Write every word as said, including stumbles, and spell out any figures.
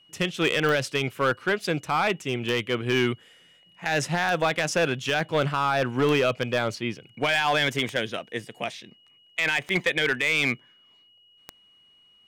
potentially interesting for a Crimson Tide team, Jacob, who has had, like I said, a Jekyll and Hyde really up and down season. What Alabama team shows up is the question. And I think that Notre Dame,